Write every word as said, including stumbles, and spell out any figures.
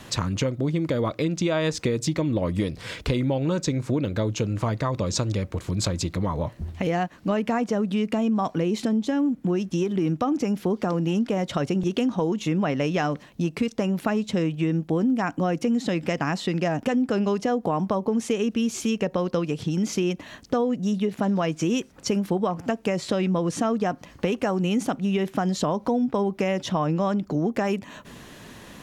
殘障保險計劃 N D I S 嘅資金來源，期望咧政府能夠盡快交代新嘅撥款細節咁話。係啊，外界就預計莫里遜將會以聯邦政府舊年嘅財政已經好轉為理由，而決定廢除原本額外徵稅嘅打算嘅。根據澳洲廣播公司 A B C 嘅報導亦顯示，到二月份為止，政府獲得嘅稅務收入比舊年十二月份所公佈嘅財案估計